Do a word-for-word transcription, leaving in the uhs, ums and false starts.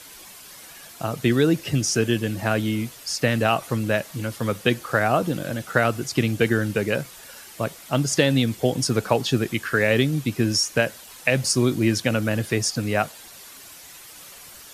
Uh, be really considered in how you stand out from that, you know, from a big crowd and, and a crowd that's getting bigger and bigger. Like, understand the importance of the culture that you're creating, because that absolutely is going to manifest in the out